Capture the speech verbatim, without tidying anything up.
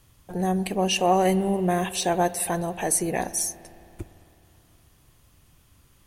شبنم که با شعاع نور محو شود فناپذیر است.